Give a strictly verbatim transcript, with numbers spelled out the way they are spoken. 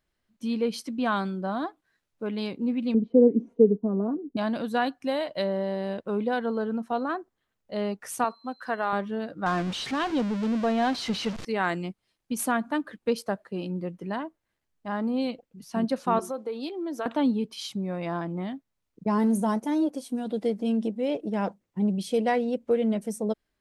ciddileşti bir anda. Böyle, ne bileyim, bir şeyler istedi falan. Yani, özellikle, eee, öğle aralarını falan, eee, kısaltma kararı vermişler ya, bu beni bayağı şaşırttı yani. bir saatten kırk beş dakikaya indirdiler. Yani, sence fazla değil mi? Zaten yetişmiyor yani. Yani, zaten yetişmiyordu dediğin gibi. Ya, hani, bir şeyler yiyip böyle nefes ala